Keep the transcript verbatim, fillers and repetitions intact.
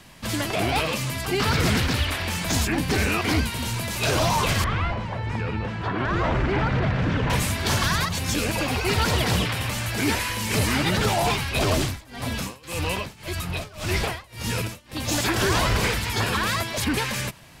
決まって動くやるな気をつけて動く